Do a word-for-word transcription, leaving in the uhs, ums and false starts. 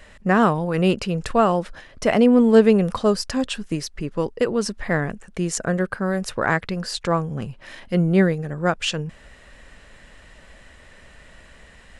Now, in eighteen twelve, to anyone living in close touch with these people, it was apparent that these undercurrents were acting strongly and nearing an eruption.